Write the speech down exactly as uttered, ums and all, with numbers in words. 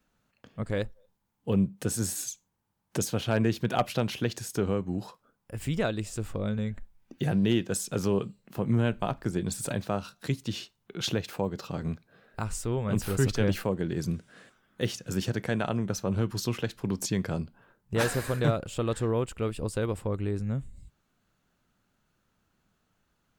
Okay. Und das ist das wahrscheinlich mit Abstand schlechteste Hörbuch. Widerlichste vor allen Dingen. Ja, nee, das, also vom Inhalt mal abgesehen, es ist einfach richtig schlecht vorgetragen. Ach so, meinst du das? Und fürchterlich okay. vorgelesen. Echt, also ich hatte keine Ahnung, dass man ein Hörbuch so schlecht produzieren kann. Ja, ist ja von der Charlotte Roach, glaube ich, auch selber vorgelesen, ne?